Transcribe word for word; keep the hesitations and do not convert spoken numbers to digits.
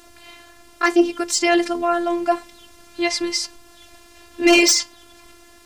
I think you could stay a little while longer. Yes, miss. Miss.